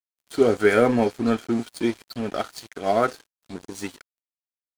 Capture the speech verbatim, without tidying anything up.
zu erwärmen auf hundertfünfzig bis hundertachtzig Grad, damit sie sich